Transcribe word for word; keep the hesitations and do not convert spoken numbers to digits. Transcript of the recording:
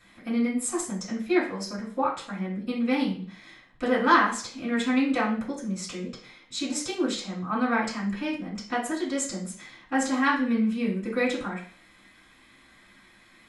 and an incessant and fearful sort of watch for him in vain, but at last, in returning down Pulteney Street, she distinguished him on the right-hand pavement at such a distance as to have him in view the greater part